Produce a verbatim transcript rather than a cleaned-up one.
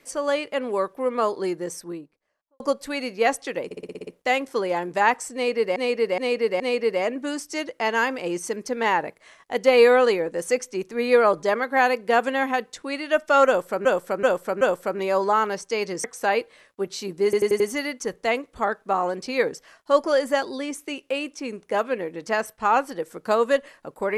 isolate and work remotely this week. Hochul tweeted yesterday, "Thankfully, I'm vaccinated, vaccinated, vaccinated, and boosted, and I'm asymptomatic." A day earlier, the sixty-three-year-old Democratic governor had tweeted a photo from, from, from, from the Olana State Historic Site, which she visited to thank park volunteers. Hochul is at least the eighteenth governor to test positive for COVID, according